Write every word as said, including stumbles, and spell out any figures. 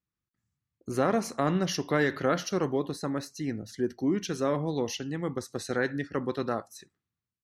Зараз Анна шукає кращу роботу самостійно, слідкуючи за оголошеннями безпосередніх роботодавців.